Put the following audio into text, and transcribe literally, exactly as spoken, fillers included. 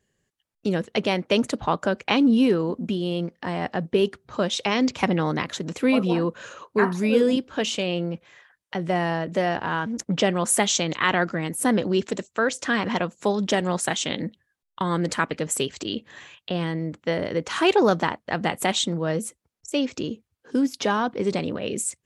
you know, again, thanks to Paul Cook and you being a, a big push, and Kevin Nolan, actually, the three oh, of yeah. you were Absolutely. really pushing the the um, general session at our Grand Summit. We, for the first time, had a full general session on the topic of safety. And the the title of that of that session was Safety. Whose job is it anyways?